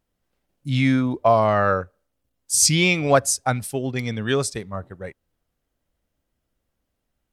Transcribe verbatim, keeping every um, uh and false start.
you are seeing what's unfolding in the real estate market right